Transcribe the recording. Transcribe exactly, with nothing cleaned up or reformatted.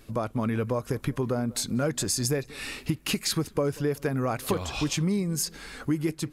about Manie Libbok that people don't notice is that he kicks with both left and right foot, oh. which means we get to